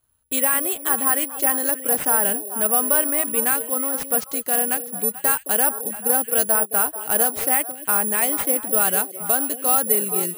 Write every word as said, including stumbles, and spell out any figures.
ईरानी आधारित चैनलक प्रसारण नवंबर मे बिना कोनो स्पष्टीकरणक दूटा अरब उपग्रह प्रदाता अरबसैट आ नाइलसैट द्वारा बंद कऽ देल गेल।